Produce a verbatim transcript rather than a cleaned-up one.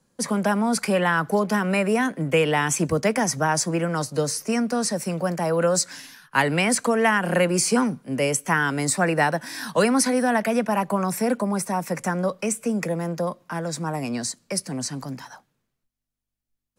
Les contamos que la cuota media de las hipotecas va a subir unos doscientos cincuenta euros al mes con la revisión de esta mensualidad. Hoy hemos salido a la calle para conocer cómo está afectando este incremento a los malagueños. Esto nos han contado.